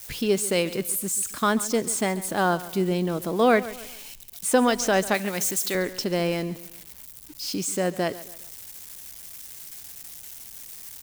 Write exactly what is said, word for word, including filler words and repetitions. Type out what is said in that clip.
he is saved. It's this constant sense of, do they know the Lord? So much so, I was talking to my sister today, and she said that